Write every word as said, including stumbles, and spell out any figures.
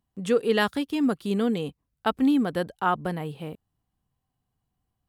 جو علاقے کے مکینوں نے اپنی مدد آپ بنائی ہے ۔